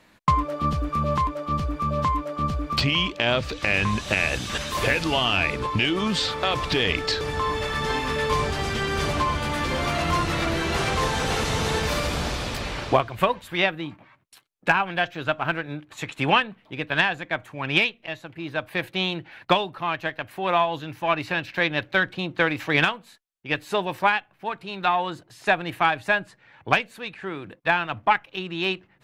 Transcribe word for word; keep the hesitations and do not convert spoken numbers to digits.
T F N N. Headline News Update. Welcome, folks. We have the Dow Industrials up one hundred sixty-one. You get the Nasdaq up twenty-eight. S and P's up fifteen. Gold contract up four dollars and forty cents, trading at thirteen thirty-three an ounce. You get silver flat, fourteen dollars and seventy-five cents. Light sweet crude down a buck eighty-eight.